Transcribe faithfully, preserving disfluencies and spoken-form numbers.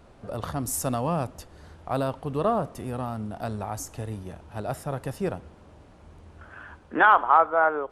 الخمس سنوات على قدرات إيران العسكرية، هل أثر كثيرا؟ نعم، هذا